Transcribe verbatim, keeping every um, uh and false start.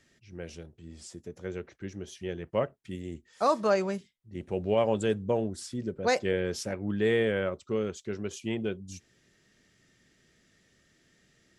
J'imagine. Puis c'était très occupé, je me souviens à l'époque. Puis oh boy, oui. Les pourboires ont dû être bons aussi, là, parce oui. que ça roulait, euh, en tout cas, ce que je me souviens de, du